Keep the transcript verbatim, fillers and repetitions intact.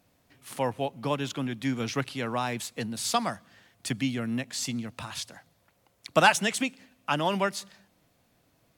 for what God is going to do as Ricky arrives in the summer to be your next senior pastor. But that's next week and onwards.